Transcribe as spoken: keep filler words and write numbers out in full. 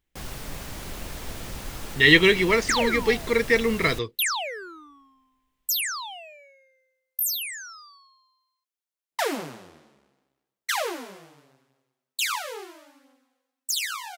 Ya, yo creo que igual así como que podéis corretearlo un rato.